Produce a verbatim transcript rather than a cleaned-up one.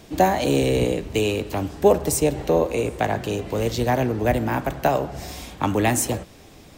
Eh, de transporte, ¿cierto? Eh, para que poder llegar a los lugares más apartados, ambulancias